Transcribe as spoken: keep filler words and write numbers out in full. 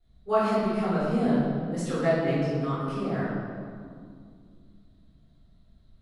What had become of him, Mister Reddig did not care.